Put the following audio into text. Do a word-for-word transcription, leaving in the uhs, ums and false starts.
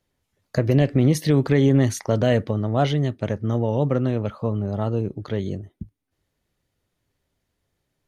Кабінет Міністрів України складає повноваження перед новообраною Верховною Радою України.